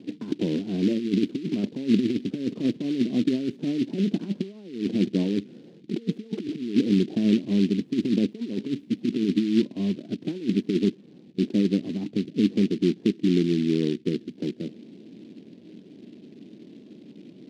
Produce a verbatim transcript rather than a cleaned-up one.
Okay, uh, now you'll be my call, the business affairs correspondent of the Irish Times, headed to Athenry in County Galway to get local opinion in the town on the decision by some locals to seek a review of a planning decision in favour of Apple's eight hundred fifty million euro data centre.